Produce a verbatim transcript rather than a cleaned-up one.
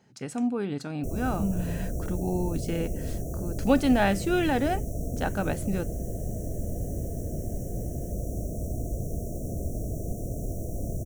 이제 선보일 예정이고요. 음. 그리고 이제 그 두 번째 날 수요일 날은 이제 아까 말씀드렸